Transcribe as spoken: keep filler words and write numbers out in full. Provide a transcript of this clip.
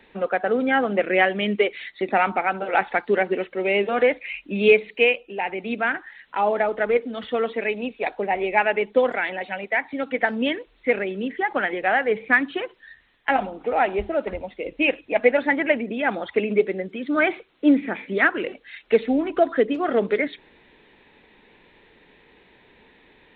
Cataluña, donde realmente se estaban pagando las facturas de los proveedores, y es que la deriva ahora otra vez no solo se reinicia con la llegada de Torra en la Generalitat, sino que también se reinicia con la llegada de Sánchez a la Moncloa, y esto lo tenemos que decir. Y a Pedro Sánchez le diríamos que el independentismo es insaciable, que su único objetivo es romper España.